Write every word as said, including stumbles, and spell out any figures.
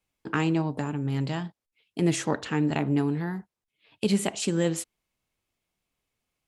I know about Amanda in the short time that I've known her, it is that she lives